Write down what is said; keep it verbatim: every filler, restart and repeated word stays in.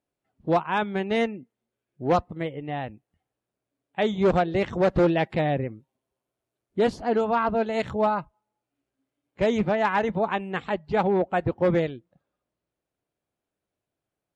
وأمن واطمئنان. أيها الإخوة الأكارم، يسأل بعض الإخوة كيف يعرف أن حجه قد قبل؟